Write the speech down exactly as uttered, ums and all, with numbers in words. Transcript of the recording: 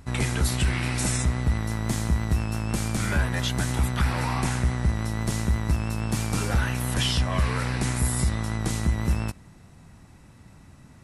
Industries, management of power, life assurance.